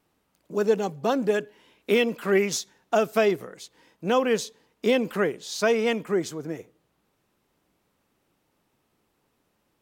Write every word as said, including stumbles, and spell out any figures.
with an abundant increase of favors. Notice increase. Say increase with me.